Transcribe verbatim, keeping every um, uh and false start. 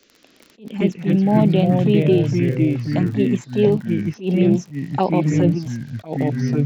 It has been more than three days and it still remains out of service.